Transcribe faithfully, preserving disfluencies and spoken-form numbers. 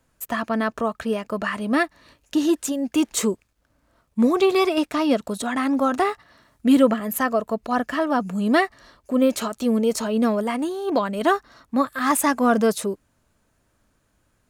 स्थापना प्रक्रियाको बारेमा केही चिन्तित छु। मोड्युलर एकाइहरूको जडान गर्दा मेरो भान्साघरको पर्खाल वा भुइँमा कुनै क्षति हुने छैन होला नि भनेर म आशा गर्दछु।